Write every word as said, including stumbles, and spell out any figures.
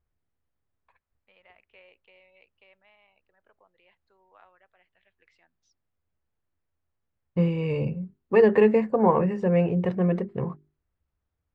Mira, ¿qué, qué, qué me, qué me propondrías tú ahora para estas reflexiones? Eh, bueno, creo que es como a veces también internamente tenemos